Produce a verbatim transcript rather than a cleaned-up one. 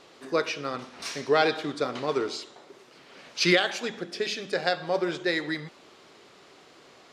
reflection on and gratitudes on mothers. She actually petitioned to have Mother's Day removed